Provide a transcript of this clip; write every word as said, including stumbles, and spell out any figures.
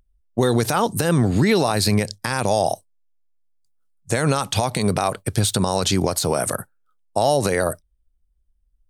where without them realizing it at all, they're not talking about epistemology whatsoever. All they are